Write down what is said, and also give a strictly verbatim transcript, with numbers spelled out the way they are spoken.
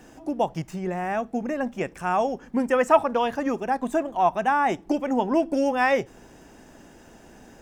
กูบอกกี่ทีแล้วกูไม่ได้รังเกียจเขามึงจะไปเช่าคอนโดให้เขาอยู่ก็ได้กูช่วยมึงออกก็ได้กูเป็นห่วงลูกกูไง